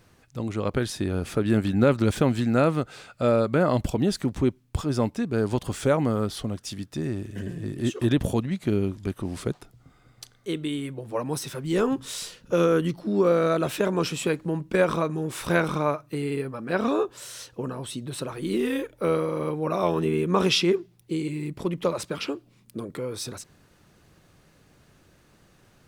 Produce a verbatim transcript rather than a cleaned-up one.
Donc je rappelle, c'est euh, Fabien Villeneuve de la ferme Villeneuve. Euh, ben, en premier, est-ce que vous pouvez présenter ben, votre ferme, son activité et, et, et les produits que, ben, que vous faites? Eh bien, bon, voilà, moi c'est Fabien. Euh, du coup, euh, à la ferme, je suis avec mon père, mon frère et ma mère. On a aussi deux salariés. Euh, voilà, on est maraîchers et producteurs d'asperges. Donc, euh, c'est la...